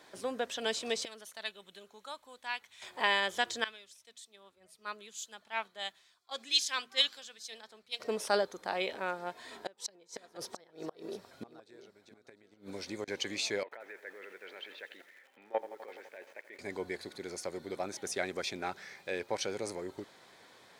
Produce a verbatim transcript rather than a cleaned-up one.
Z Lumby przenosimy się ze starego budynku Goku, tak? E, zaczynamy już w styczniu, więc mam już naprawdę, odliczam tylko, żeby się na tą piękną salę tutaj e, przenieść razem z paniami moimi. Mam nadzieję, że będziemy tutaj mieli możliwość, oczywiście okazję tego, żeby też nasze dzieciaki mogły korzystać z tak pięknego obiektu, który został wybudowany specjalnie właśnie na e, potrzeb rozwoju kultury.